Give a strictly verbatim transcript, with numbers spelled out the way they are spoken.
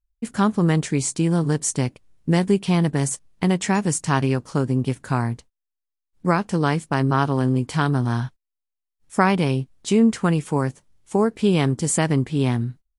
Complimentary Stila lipstick, Medley Cannabis, and a Travis Taddeo clothing gift card. Brought to life by Model and Lee Tamala. Friday, June twenty-fourth, four p.m. to seven p.m.